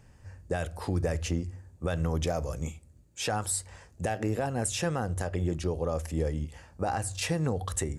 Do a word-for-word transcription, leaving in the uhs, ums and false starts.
در کودکی و نوجوانی. شمس دقیقاً از چه منطقه جغرافیایی و از چه نقطه‌ای